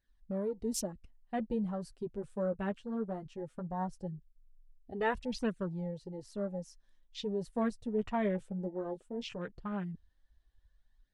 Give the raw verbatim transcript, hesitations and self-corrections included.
Mary Dusak had been housekeeper for a bachelor rancher from Boston, and after several years in his service, she was forced to retire from the world for a short time.